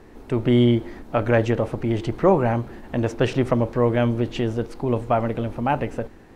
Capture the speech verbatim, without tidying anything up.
to be a graduate of a PhD program, and especially from a program which is at School of Biomedical Informatics.